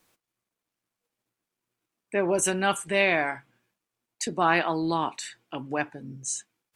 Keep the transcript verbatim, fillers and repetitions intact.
There was enough there to buy a lot of weapons.